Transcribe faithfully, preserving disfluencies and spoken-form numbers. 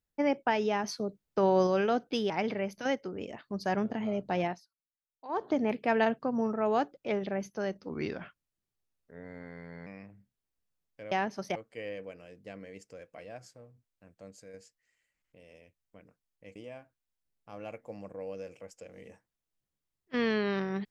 de payaso todos los días, el resto de tu vida, usar un traje de payaso. O tener que hablar como un robot el resto de tu vida. Mm, creo, Payaso, o sea, creo que, bueno, ya me he visto de payaso, entonces, eh, bueno, quería hablar como robot el resto de mi vida. mm,